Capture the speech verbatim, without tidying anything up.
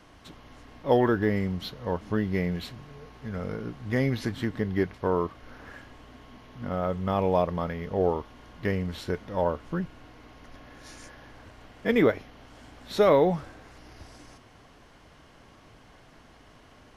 older games or free games, you know, games that you can get for uh, not a lot of money, or games that are free. Anyway, so